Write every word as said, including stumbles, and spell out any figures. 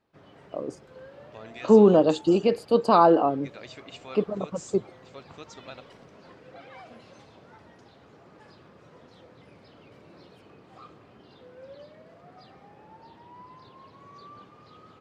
Aus. Wollen wir Puh, so na, da stehe ich jetzt total an. Genau, ich, ich wollte kurz, ich wollte kurz mit meiner...